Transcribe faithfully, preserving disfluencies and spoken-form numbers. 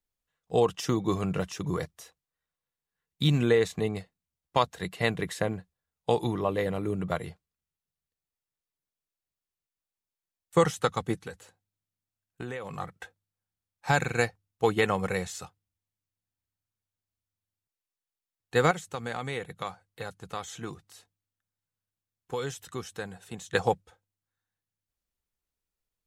år tjugohundratjugoett. Inläsning Patrik Henriksen och Ulla-Lena Lundberg. Första kapitlet. Leonard. Herre på genomresa. Det värsta med Amerika är att det tar slut. På östkusten finns det hopp.